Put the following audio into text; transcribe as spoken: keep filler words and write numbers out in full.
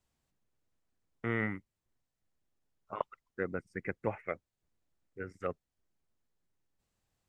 امم. اه بس بس كانت تحفه. بالظبط.